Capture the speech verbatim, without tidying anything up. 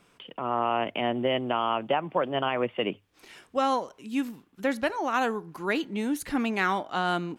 uh, and then uh, Davenport, and then Iowa City. Well, you've there's been a lot of great news coming out um,